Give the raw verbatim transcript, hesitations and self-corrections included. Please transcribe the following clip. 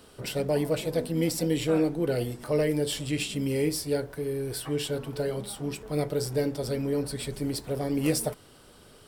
Trzeba i właśnie takim miejscem jest Zielona Góra i kolejne trzydzieści miejsc, jak y, słyszę tutaj od służb pana prezydenta zajmujących się tymi sprawami, jest tak.